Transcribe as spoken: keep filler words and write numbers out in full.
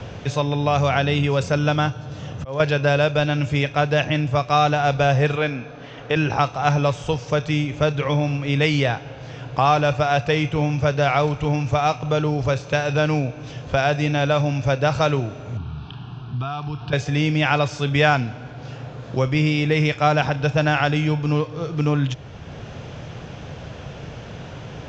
صلى الله عليه وسلم فوجد لبنا في قدح فقال أبا هر الحق أهل الصفة فادعهم إلي. قال فأتيتهم فدعوتهم فأقبلوا فاستأذنوا فأذن لهم فدخلوا. باب التسليم على الصبيان. وبه إليه قال حدثنا علي بن, بن الج...